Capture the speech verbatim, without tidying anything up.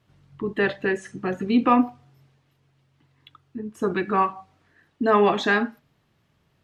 Puder to jest chyba z Vibo, więc sobie go nałożę.